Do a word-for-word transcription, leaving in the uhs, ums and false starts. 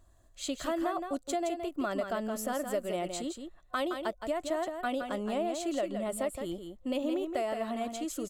शीखांना उच्च नैतिक मानकांनुसार जगण्याची आणि अत्याचार आणि अन्यायाशी लढण्यासाठी नेहमी तयार राहण्याची सूचना